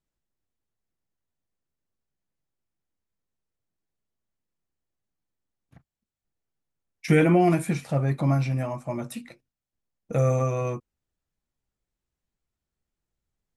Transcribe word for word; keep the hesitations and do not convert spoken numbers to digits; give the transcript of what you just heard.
Actuellement, en effet, je travaille comme ingénieur informatique. Euh,